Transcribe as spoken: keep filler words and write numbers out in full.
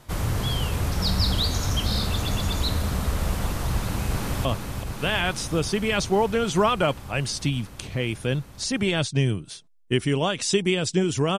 That's the C B S World News Roundup. I'm Steve Kathan, C B S News. If you like C B S News Roundup,